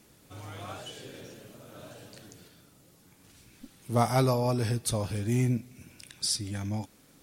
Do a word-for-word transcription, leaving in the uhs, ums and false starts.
و علی آله الطاهرین سیما